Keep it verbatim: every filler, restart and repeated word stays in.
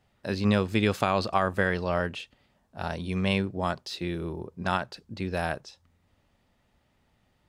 as you know, video files are very large. Uh, you may want to not do that